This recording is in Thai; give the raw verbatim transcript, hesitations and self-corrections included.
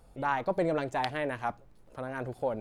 ได้ก็เป็นกำลังใจให้นะครับพนักงานทุกคน